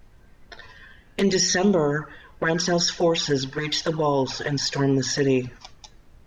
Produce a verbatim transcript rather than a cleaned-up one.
In December, Rantzau's forces breached the walls and stormed the city.